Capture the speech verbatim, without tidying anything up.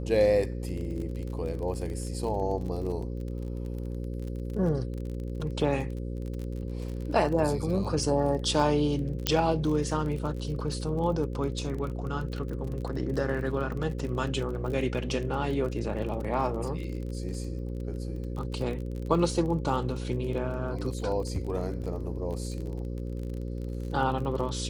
oggetti, piccole cose che si sommano. Mm, ok. Beh dai, comunque se c'hai già due esami fatti in questo modo e poi c'hai qualcun altro che comunque devi dare regolarmente, immagino che magari per gennaio ti sarei laureato, no? Sì, sì, sì, penso di sì. Ok. Quando stai puntando a finire Non lo tutto? so, sicuramente l'anno prossimo. Ah, l'anno prossimo.